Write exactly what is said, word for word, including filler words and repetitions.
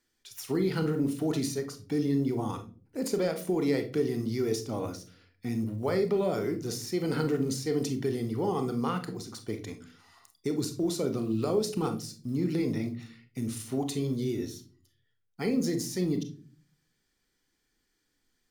to three hundred forty-six billion yuan. That's about forty-eight billion U S dollars, and way below the seven hundred seventy billion yuan the market was expecting. It was also the lowest month's new lending in fourteen years. A N Z's senior